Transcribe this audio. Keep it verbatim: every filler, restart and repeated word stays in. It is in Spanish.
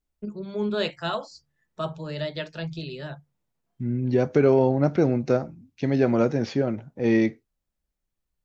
un mundo de caos para poder hallar tranquilidad. Mm, ya, pero una pregunta que me llamó la atención. Eh,